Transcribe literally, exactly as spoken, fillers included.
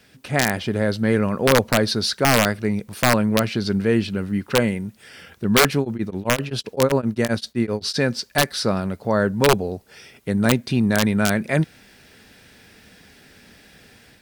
cash it has made on oil prices skyrocketing following Russia's invasion of Ukraine. The merger will be the largest oil and gas deal since Exxon acquired Mobil in nineteen ninety-nine. And